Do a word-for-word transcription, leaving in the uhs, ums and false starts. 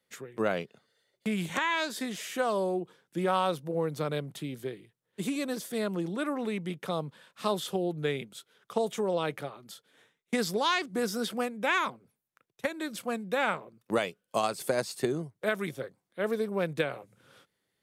country. Right. He has his show, The Osbournes, on M T V. He and his family literally become household names, cultural icons. His live business went down. Attendance went down. Right. Ozfest, too? Everything. Everything went down.